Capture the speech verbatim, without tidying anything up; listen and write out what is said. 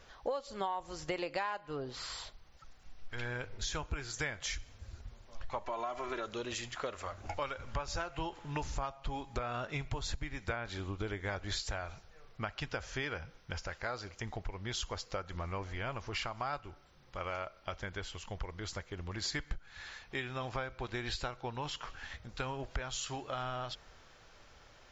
Os novos delegados. É, senhor presidente. Com a palavra, a vereadora Egídio Carvalho. Olha, baseado no fato da impossibilidade do delegado estar na quinta-feira, nesta casa, ele tem compromisso com a cidade de Manuel Viana, foi chamado para atender seus compromissos naquele município, ele não vai poder estar conosco, então eu peço a